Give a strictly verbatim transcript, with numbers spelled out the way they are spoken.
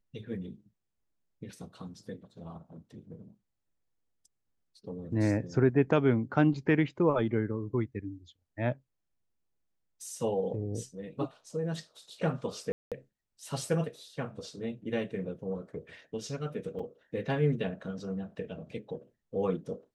いうふうに皆さん感じてるのかなっていうふうにちょっと思いますね。ね、それで多分感じてる人はいろいろ動いてるんでしょうね。そうですね。まあ、それが危機感として、さしてまた危機感としてね、抱いてるんだと思うけど、どちらかというと、こう、妬みみたいな感情になってる方が結構多いと